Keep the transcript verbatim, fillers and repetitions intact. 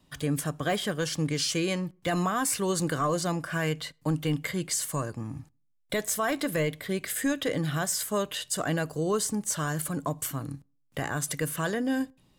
nach dem verbrecherischen Geschehen, der maßlosen Grausamkeit und den Kriegsfolgen. Der Zweite Weltkrieg führte in Haßfurt zu einer großen Zahl von Opfern. Der erste Gefallene,